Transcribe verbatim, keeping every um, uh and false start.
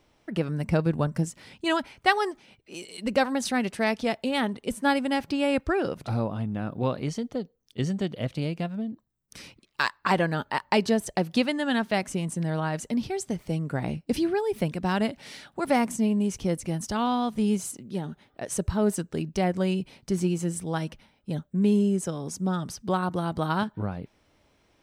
Or give them the COVID one because, you know, that one, the government's trying to track you and it's not even F D A approved. Oh, I know. Well, isn't the, isn't the F D A government? I, I don't know. I, I just, I've given them enough vaccines in their lives. And here's the thing, Gray. If you really think about it, we're vaccinating these kids against all these, you know, uh, supposedly deadly diseases like, you know, measles, mumps, blah, blah, blah. Right.